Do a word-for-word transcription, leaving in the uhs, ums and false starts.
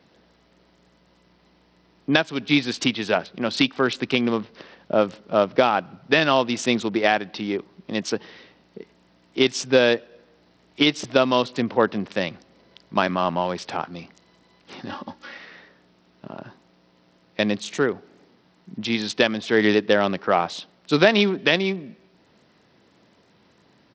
And that's what Jesus teaches us. You know, seek first the kingdom of, of, of God. Then all these things will be added to you. And it's a, it's the it's the most important thing. My mom always taught me. You know. Uh, and it's true. Jesus demonstrated it there on the cross. So then he then he